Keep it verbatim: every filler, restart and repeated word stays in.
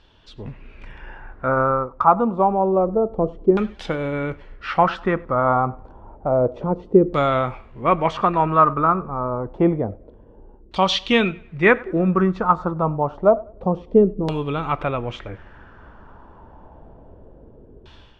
Qadim zamonlarda Toshkent Shoshtepa, Chachtepa va boshqa nomlar bilan kelgan. Toshkent deb o'n birinchi asrdan boshlab Toshkent nomi bilan atala boshlaydi.